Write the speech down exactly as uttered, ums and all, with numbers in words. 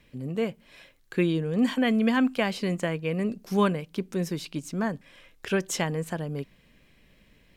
했는데 그 이유는 하나님이 함께 하시는 자에게는 구원의 기쁜 소식이지만 그렇지 않은 사람에게